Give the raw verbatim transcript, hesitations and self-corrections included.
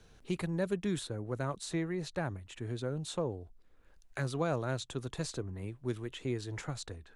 he can never do so without serious damage to his own soul, as well as to the testimony with which he is entrusted.